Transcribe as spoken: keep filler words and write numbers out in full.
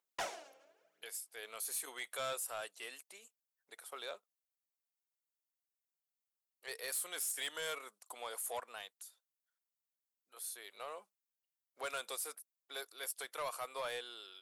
Este, no sé si ubicas a Yelty, de casualidad. Es un streamer como de Fortnite. No sé, ¿no? Bueno, entonces le, le estoy trabajando a él